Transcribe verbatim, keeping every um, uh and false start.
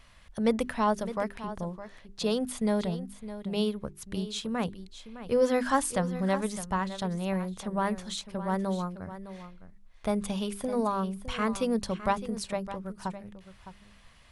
Amid the crowds of work people, Jane Snowdon made what speed she might. It was her custom, whenever dispatched on an errand, to run till she could run no longer, then to hasten along, panting until breath and strength were recovered.